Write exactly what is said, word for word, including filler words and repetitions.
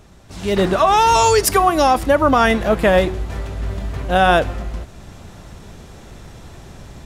Get it. Oh, it's going off. Never mind. Okay. Uh...